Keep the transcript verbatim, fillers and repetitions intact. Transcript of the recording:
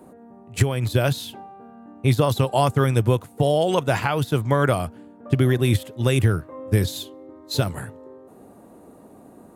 joins us. He's also authoring the book Fall of the House of Murdaugh, to be released later this summer.